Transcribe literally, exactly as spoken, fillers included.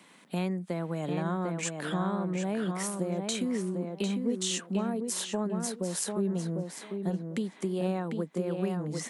And there were and large, there were calm large, lakes calm there lakes too, there in too, which white swans were swimming, were swimming and beat the air, and beat with, their air with